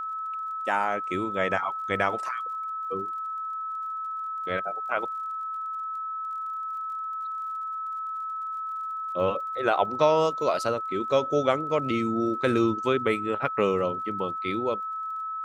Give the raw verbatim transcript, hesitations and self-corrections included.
Cha kiểu ngày nào ngày nào cũng thao. Ừ, ngày nào cũng thao. Ờ, ấy là ông có có gọi sao ta, kiểu có cố gắng có điều cái lương với bên hát rờ rồi nhưng mà kiểu